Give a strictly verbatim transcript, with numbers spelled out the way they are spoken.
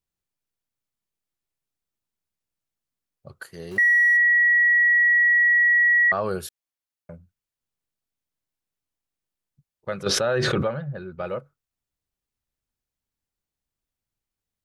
Ok. Wow, es- ¿cuánto está? Discúlpame, el valor.